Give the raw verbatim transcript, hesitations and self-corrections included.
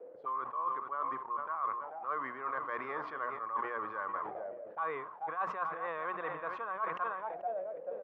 sobre todo que puedan disfrutar, ¿no? Y vivir una experiencia en la gastronomía de Villa de Merlo. Javi, gracias, eh, la invitación acá que está.